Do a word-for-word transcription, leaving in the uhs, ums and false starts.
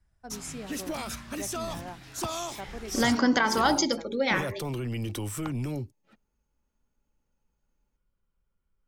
L'ho incontrato oggi dopo due anni. Attendere une minute au feu, non.